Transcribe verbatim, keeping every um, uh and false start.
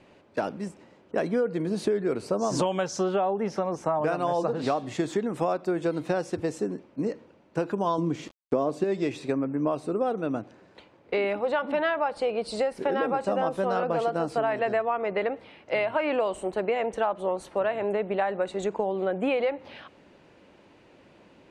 Ya biz ya gördüğümüzü söylüyoruz, tamam mı? Siz o mesajı aldıysanız tamam. Ben aldım. Mesaj... Ya bir şey söyleyeyim mi? Fatih Hoca'nın felsefesini takım almış. Galatasaray'a geçtik ama bir mahsuru var mı hemen? Ee, hocam Fenerbahçe'ye geçeceğiz. Fenerbahçe'den tamam, sonra Fenerbahçe'den Galatasaray'la sonra devam edelim. Ee, hayırlı olsun tabii hem Trabzonspor'a hem de Bilal Başacıkoğlu'na diyelim.